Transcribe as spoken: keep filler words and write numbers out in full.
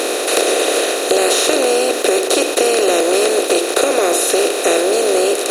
La chenille peut quitter la mine et commencer à miner